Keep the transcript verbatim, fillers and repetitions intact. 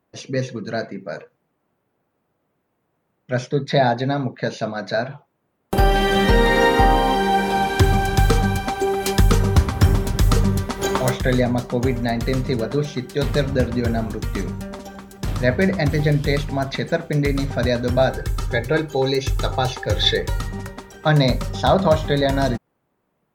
S B S Gujarati પર. પ્રસ્તુત છે આજના મુખ્ય સમાચાર. ઓસ્ટ્રેલિયામાં કોવિડ નાઇન્ટીન થી વધુ સિત્યોતેર દર્દીઓના મૃત્યુ. રેપિડ એન્ટિજન ટેસ્ટમાં છેતરપિંડીની ફરિયાદો બાદ ફેડરલ પોલીસ તપાસ કરશે. અને સાઉથ ઓસ્ટ્રેલિયાના